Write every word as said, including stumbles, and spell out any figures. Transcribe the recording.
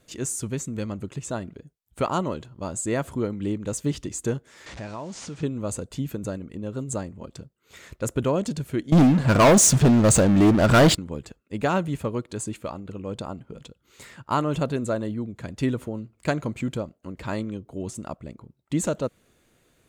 ist zu wissen, wer man wirklich sein will. Für Arnold war es sehr früh im Leben das Wichtigste, herauszufinden, was er tief in seinem Inneren sein wollte. Das bedeutete für ihn, herauszufinden, was er im Leben erreichen wollte, egal wie verrückt es sich für andere Leute anhörte. Arnold hatte in seiner Jugend kein Telefon, kein Computer und keine großen Ablenkungen. Dies hat